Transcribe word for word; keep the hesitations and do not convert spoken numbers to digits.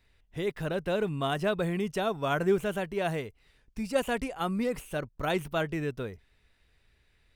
हे खरंतर माझ्या बहिणीच्या वाढदिवसासाठी आहे. तिच्यासाठी आम्ही एक सरप्राईज पार्टी देतोय.